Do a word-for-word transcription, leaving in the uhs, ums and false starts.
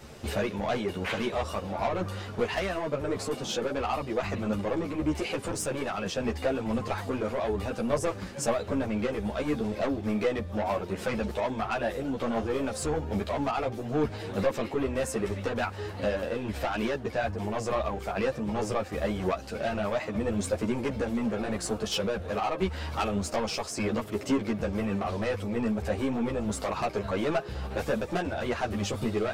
فريق مؤيد وفريق اخر معارض. والحقيقه هو برنامج صوت الشباب العربي واحد من البرامج اللي بيتيح الفرصه لينا علشان نتكلم ونطرح كل الرؤى ووجهات النظر، سواء كنا من جانب مؤيد او من جانب معارض. الفايده بتعم على المتناظرين نفسهم وبتعم على الجمهور، اضافه لكل الناس اللي بتتابع الفعاليات بتاعه المناظره او فعاليات المناظره في اي وقت. انا واحد من المستفيدين جدا من برنامج صوت الشباب العربي على المستوى الشخصي، يضاف لي كتير جدا من المعلومات ومن المفاهيم ومن المصطلحات القيمه. بتمنى اي حد بيشوفني دلوقتي